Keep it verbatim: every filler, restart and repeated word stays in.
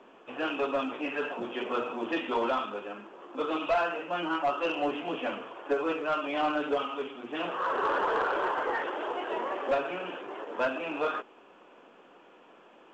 إذن بقم إذا وجبت وجب جولان بدم بقم بعد من هم أكل مش مشم تبغى ميانة جان مش مشم لكن لكن وقت